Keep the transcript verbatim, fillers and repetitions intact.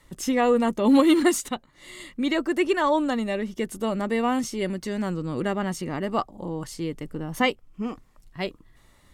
違うなと思いました。魅力的な女になる秘訣と鍋ワン シーエム 中などの裏話があれば教えてください、うん、はい。